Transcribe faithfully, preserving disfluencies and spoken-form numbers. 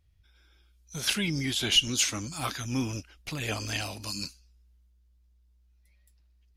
The three musicians from Aka Moon play on the album.